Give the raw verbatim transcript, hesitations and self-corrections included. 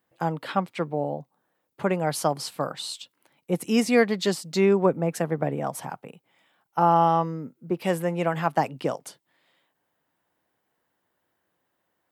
uncomfortable putting ourselves first. It's easier to just do what makes everybody else happy, um, because then you don't have that guilt.